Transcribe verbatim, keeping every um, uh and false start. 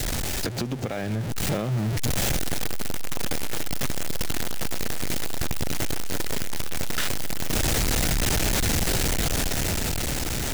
É tudo praia, né? Aham. Uhum.